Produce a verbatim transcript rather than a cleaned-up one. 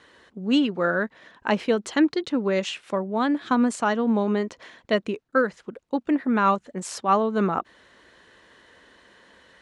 we were, I feel tempted to wish for one homicidal moment that the earth would open her mouth and swallow them up.